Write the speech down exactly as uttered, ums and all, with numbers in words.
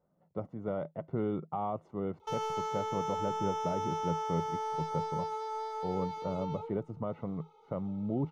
dass dieser Apple A zwölf Z Prozessor doch letztlich das gleiche ist wie der zwölf X Prozessor. Und ähm, was wir letztes Mal schon vermutet